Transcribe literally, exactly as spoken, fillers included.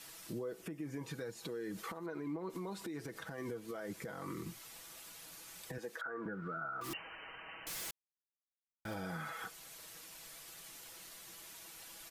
what figures into that story prominently, mo- mostly as a kind of like, um, as a kind of, um, uh,